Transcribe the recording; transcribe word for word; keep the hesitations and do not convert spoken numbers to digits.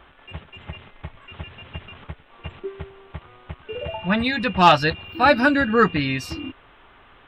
When you deposit five hundred rupees